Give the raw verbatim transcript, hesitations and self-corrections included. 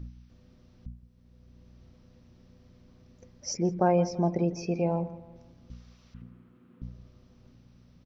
Слепая смотреть сериал.